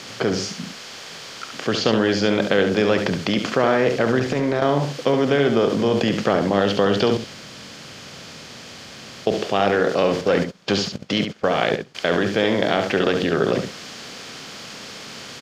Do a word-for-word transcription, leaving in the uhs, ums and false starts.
because for some reason they like to deep fry everything now over there. They'll deep fry Mars bars. They'll whole platter of like just deep fried everything after like you're like